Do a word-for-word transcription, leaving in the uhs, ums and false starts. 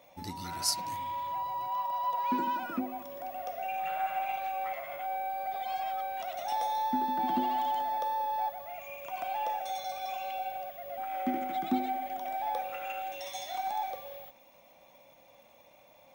زندگی رسیده.